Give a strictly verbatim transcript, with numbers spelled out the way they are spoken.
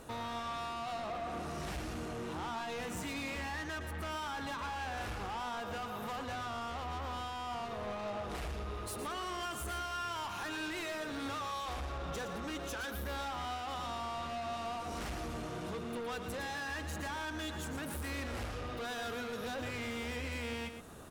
هاي زينب طالعة هذا الظلام، اسم الله صاح الليل لو جدمك عذاب، خطوة أجدامك مثل طير الغريب.